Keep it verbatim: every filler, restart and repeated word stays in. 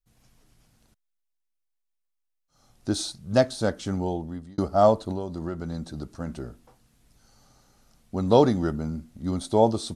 This next section will review how to load the ribbon into the printer. When loading ribbon, you install the